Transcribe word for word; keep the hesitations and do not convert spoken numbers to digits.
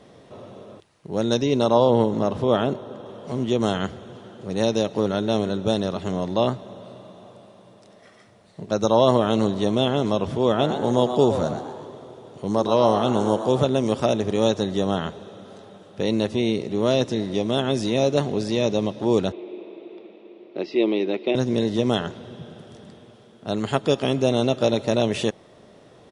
والذين رووه مرفوعا هم جماعة، ولهذا يقول العلامة الألباني رحمه الله: وقد رواه عنه الجماعة مرفوعا وموقوفا، ومن رواه عنه موقوفا لم يخالف رواية الجماعة، فإن في رواية الجماعة زيادة، والزيادة مقبولة لا سيما إذا كانت من الجماعة. المحقق عندنا نقل كلام الشيخ